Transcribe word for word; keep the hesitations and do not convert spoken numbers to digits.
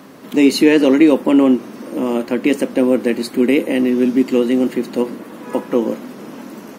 The issue has already opened on uh, thirtieth September, that is today, and it will be closing on fifth of October.